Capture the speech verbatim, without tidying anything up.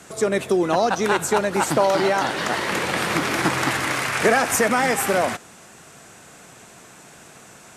Nettuno, oggi lezione di storia. Grazie maestro.